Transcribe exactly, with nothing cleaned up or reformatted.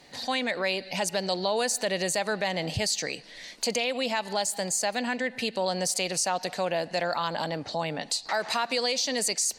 Unemployment rate has been the lowest that it has ever been in history. Today, we have less than seven hundred people in the state of South Dakota that are on unemployment. Our population is expanding.